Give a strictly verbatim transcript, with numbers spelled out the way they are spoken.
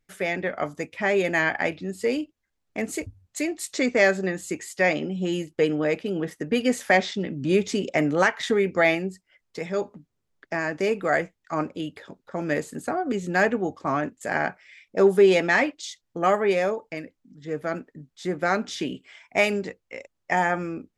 founder of the K N R agency, and si- since two thousand sixteen, he's been working with the biggest fashion, beauty and luxury brands to help uh, their growth on e-commerce. And some of his notable clients are L V M H, L'Oreal and Givenchy. And um,